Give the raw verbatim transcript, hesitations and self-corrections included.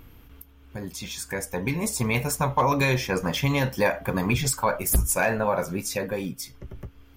Политическая стабильность имеет основополагающее значение для экономического и социального развития Гаити.